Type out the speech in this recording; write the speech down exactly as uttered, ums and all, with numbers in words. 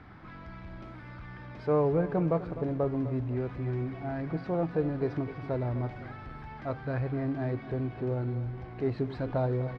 So, welcome back sa panibagong video. At ngayon ay gusto ko lang sa inyo guys magpasalamat. At dahil ngayon ay twenty-one K subs na tayo.